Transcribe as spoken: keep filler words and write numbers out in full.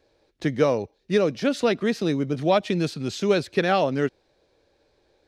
to go. You know, just like recently, we've been watching this in the Suez Canal, and there's